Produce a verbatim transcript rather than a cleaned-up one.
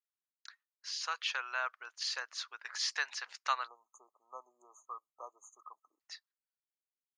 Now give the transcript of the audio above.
Such elaborate sets with extensive tunneling take many years for Badass to complete.